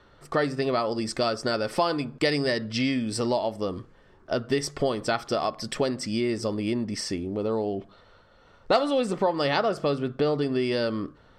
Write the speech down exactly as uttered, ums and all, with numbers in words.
The crazy thing about all these guys now, they're finally getting their dues, a lot of them, at this point, after up to twenty years on the indie scene, where they're all... That was always the problem they had, I suppose, with building the um,